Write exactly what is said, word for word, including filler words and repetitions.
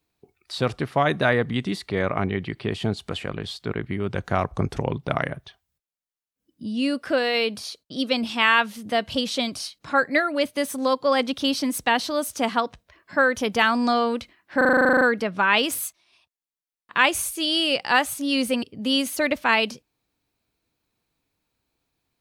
Certified diabetes care and education specialists to review the carb-controlled diet. You could even have the patient partner with this local education specialist to help her to download her device. I see us using these certified